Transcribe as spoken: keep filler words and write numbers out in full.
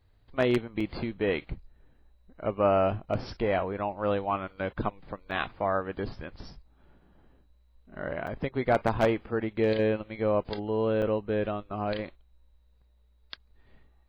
may even be too big of a, a scale. We don't really want them to come from that far of a distance. Alright, I think we got the height pretty good. Let me go up a little bit on the height.